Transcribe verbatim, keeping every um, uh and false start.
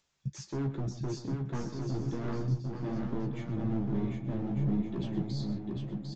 It still consists of parts of Dallas and Beltran and districts.